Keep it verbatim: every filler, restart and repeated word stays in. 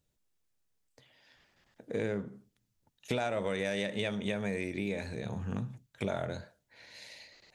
Eh, claro, pero ya, ya, ya, ya me dirías, digamos, ¿no? Claro.